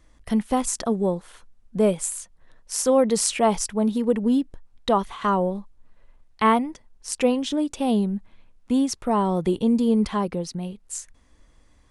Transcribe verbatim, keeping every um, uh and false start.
confessed a wolf, this, sore distressed when he would weep, doth howl. And, strangely tame, these prowl the Indian tiger's mates.